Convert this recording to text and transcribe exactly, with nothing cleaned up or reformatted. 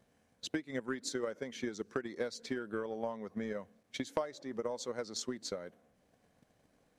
Speaking of Ritsu, I think she is a pretty S-tier girl along with Mio. She's feisty, but also has a sweet side.